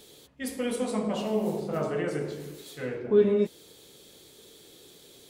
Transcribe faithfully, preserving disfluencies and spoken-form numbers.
И с пылесосом пошел сразу резать все это.